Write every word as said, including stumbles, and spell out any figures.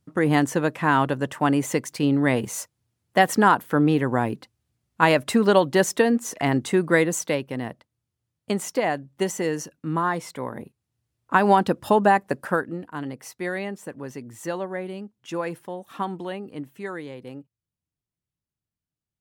comprehensive account of the twenty sixteen race. That's not for me to write. I have too little distance and too great a stake in it. Instead, this is my story. I want to pull back the curtain on an experience that was exhilarating, joyful, humbling, infuriating,